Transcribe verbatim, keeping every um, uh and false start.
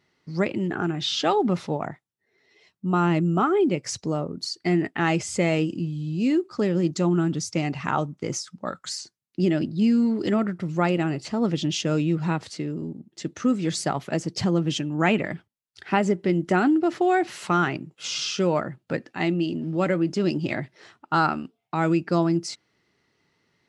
written on a show before, my mind explodes and I say, you clearly don't understand how this works. You know, you, in order to write on a television show, you have to, to prove yourself as a television writer. Has it been done before? Fine, sure. But I mean, what are we doing here? Um, are we going to